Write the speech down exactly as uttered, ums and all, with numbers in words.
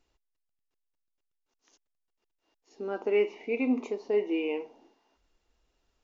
смотреть фильм часодеи